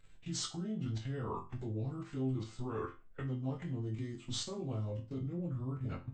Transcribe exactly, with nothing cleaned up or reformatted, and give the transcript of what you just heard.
He screamed in terror, but the water filled his throat, and the knocking on the gates was so loud that no one heard him.